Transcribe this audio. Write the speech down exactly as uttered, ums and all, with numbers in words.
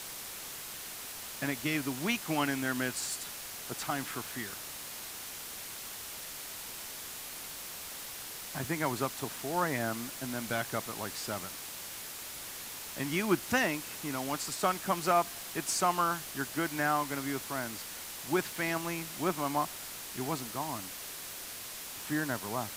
And it gave the weak one in their midst a time for fear. I think I was up till four a m and then back up at like seven. And you would think, you know, once the sun comes up, it's summer, you're good now, going to be with friends. With family, with my mom, it wasn't gone. Fear never left.